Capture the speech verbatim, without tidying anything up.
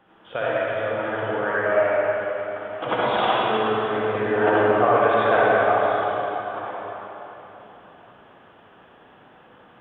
site, so we don't have to worry about it.